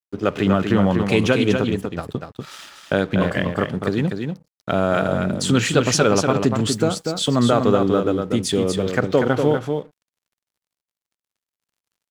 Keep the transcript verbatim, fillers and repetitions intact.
la prima, il primo mondo, che è già diventato infettato, eh, quindi okay, è ancora più un casino. Uh, sono riuscito a passare dalla parte giusta, sono andato dal, dal, dal tizio, dal cartografo,